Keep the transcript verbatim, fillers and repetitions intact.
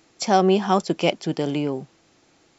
tell me how to get to the Leo